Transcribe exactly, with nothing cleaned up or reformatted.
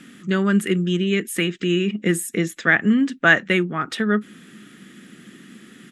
no one's immediate safety is is threatened, but they want to re-